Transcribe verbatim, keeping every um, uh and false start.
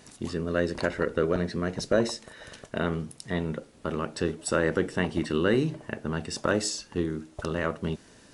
using the laser cutter at the Wellington Makerspace. Um, and I'd like to say a big thank you to Lee at the Makerspace, who allowed me